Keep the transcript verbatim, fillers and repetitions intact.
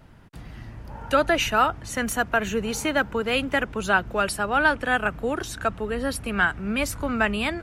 Tot això sense perjudici de poder interposar qualsevol altre recurs que pogués estimar més convenient